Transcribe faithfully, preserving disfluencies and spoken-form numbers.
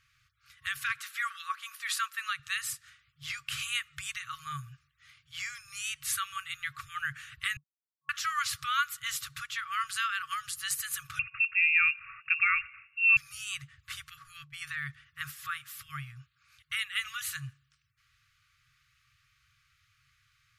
And in fact, if you're walking through something like this, you can't beat it alone. You need someone in your corner. And the natural response is to put your arms out at arm's distance and put you need people who will be there and fight for you. And and listen,